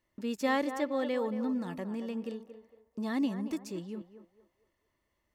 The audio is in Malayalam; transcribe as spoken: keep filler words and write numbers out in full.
വിചാരിച്ച പോലെ ഒന്നും നടന്നില്ലെങ്കിൽ ഞാൻ എന്തു ചെയ്യും?